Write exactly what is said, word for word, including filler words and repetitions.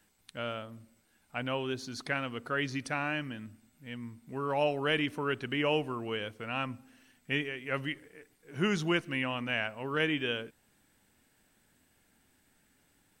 Uh, I know this is kind of a crazy time, and, and we're all ready for it to be over with. And I'm, who's with me on that? All ready to